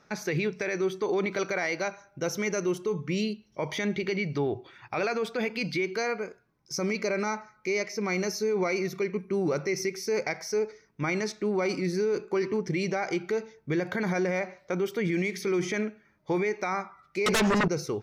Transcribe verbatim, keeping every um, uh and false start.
सही उत्तर है दोस्तों ओ निकल कर आएगा। दसवें था दोस्तों बी ऑप्शन, ठीक है जी, दो। अगला दोस्तोहै कि जेकर समीकरण के x minus Y is equal to to ਅਤੇ six x minus two Y is equal to three का एक विलक्षण हल है तो दोस्तों यूनिक सोल्यूशन होवे ता के दा मुझे दसो।